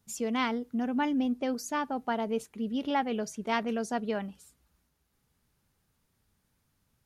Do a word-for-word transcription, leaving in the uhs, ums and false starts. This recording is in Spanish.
convencional normalmente usado para describir la velocidad de los aviones.